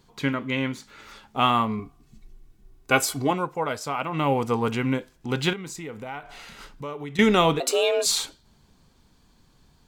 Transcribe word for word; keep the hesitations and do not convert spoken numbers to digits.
tune-up games. Um, that's one report I saw. I don't know the legitimate legitimacy of that, but we do know that teams